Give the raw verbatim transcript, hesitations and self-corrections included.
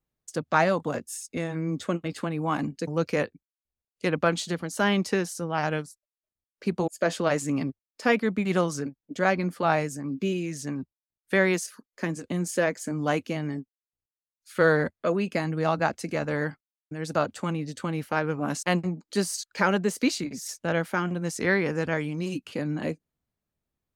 a BioBlitz in twenty twenty-one to look at get a bunch of different scientists, a lot of people specializing in tiger beetles and dragonflies and bees and various kinds of insects and lichen. And for a weekend, we all got together. There's about twenty to twenty-five of us and just counted the species that are found in this area that are unique. And I